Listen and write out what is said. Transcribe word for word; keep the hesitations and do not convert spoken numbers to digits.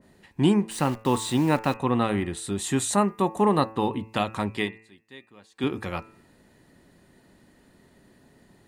妊婦さんと新型コロナウイルス、出産とコロナといった関係について詳しく伺って